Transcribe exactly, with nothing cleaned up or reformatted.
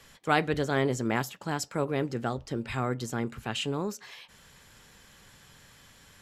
Thrive by Design is a masterclass program developed to empower design professionals.